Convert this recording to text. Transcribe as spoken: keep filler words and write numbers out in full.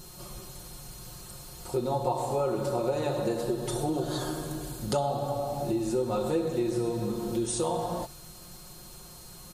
prenant parfois le travers d'être trop dans les hommes avec les hommes de sang,